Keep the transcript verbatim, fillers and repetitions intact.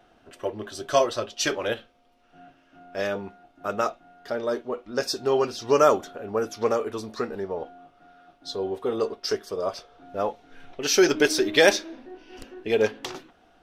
Which problem because the cartridge had a chip on it, um, and that kind of like what lets it know when it's run out, and when it's run out it doesn't print anymore. So we've got a little trick for that. Now I'll just show you the bits that you get. You get a